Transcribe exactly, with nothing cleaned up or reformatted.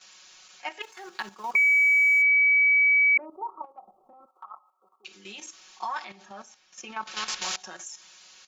Every time I go, major highlight shows up if it leaves or enters Singapore's waters.